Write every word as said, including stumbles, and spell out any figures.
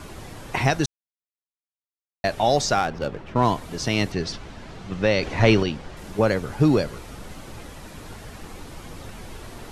have this at all sides of it. Trump, DeSantis, Vivek, Haley, whatever, whoever.